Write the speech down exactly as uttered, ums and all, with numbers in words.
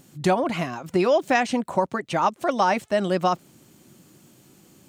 Don't have the old-fashioned corporate job for life, then live off